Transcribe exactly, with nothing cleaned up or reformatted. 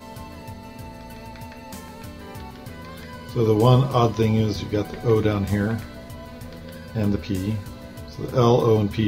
So the one odd thing is you've got the O down here and the P. So the L, O, and P